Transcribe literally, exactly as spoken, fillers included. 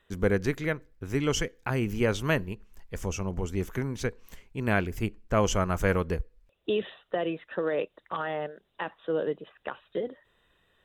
της Μπερετζίκλιαν δήλωσε αηδιασμένη, εφόσον, όπως διευκρίνησε, είναι αληθή τα όσα αναφέρονται. If that is correct, I am absolutely disgusted